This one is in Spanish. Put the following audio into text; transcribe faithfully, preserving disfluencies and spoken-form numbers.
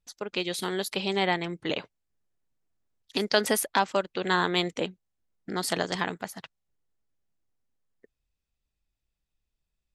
porque ellos son los que generan empleo. Entonces, afortunadamente, no se las dejaron pasar.